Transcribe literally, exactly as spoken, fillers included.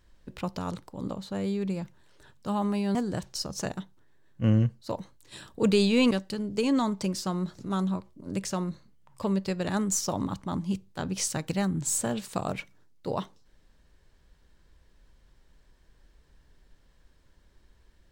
vi pratar alkohol då, så är ju det, då har man ju en lätt så att säga. Mm. Så. Och det är ju inget, det är någonting som man har liksom kommit överens om, att man hittar vissa gränser för då.